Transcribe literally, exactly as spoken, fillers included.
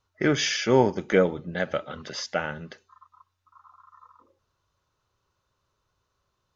He was sure the girl would never understand.